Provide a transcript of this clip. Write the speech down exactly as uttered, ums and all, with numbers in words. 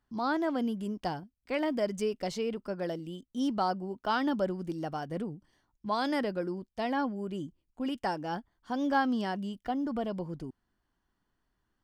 ಮಾನವನಿಗಿಂತ ಕೆಳದರ್ಜೆ ಕಶೇರುಕಗಳಲ್ಲಿ ಈ ಬಾಗು ಕಾಣಬರುವುದಿಲ್ಲವಾದರೂ ವಾನರಗಳು ತಳ ಊರಿ ಕುಳಿತಾಗ ಹಂಗಾಮಿಯಾಗಿ ಕಂಡುಬರಬಹುದು.